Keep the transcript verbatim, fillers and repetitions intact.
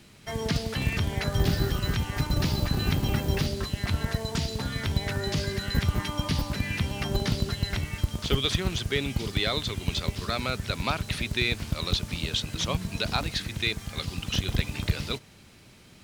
Salutacions ben cordials al començar el programa de Marc Fiter a les vies de so, d'Àlex Fiter a la conducció tècnica del